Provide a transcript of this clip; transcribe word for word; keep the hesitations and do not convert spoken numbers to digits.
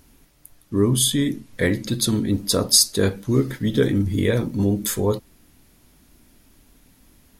Russie eilte zum Entsatz der Burg wieder im Heer Montforts.